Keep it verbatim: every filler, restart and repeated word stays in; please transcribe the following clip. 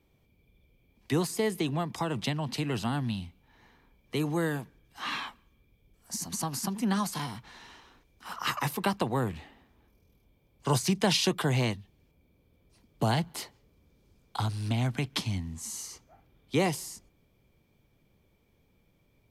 Bill says they weren't part of General Taylor's army. They were... Uh, some, some, something else. I, I, I forgot the word. Rosita shook her head. But... Americans. Yes.